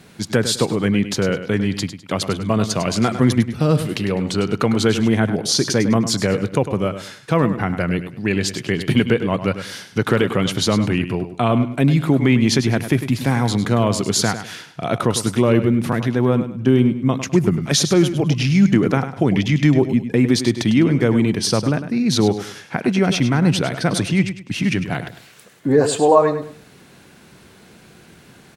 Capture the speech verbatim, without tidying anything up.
It's dead stock that they need to, they need to, I suppose, monetize. And that brings me perfectly on to the conversation we had, what, six, eight months ago at the top of the current pandemic. Realistically, it's been a bit like the, the credit crunch for some people. Um, and you called me and you said you had fifty thousand cars that were sat uh, across the globe, and frankly, they weren't doing much with them. I suppose, what did you do at that point? Did you do what you, Avis did to you and go, we need to sublet these? Or how did you actually manage that? Because that was a huge, huge impact. Yes, well, I mean,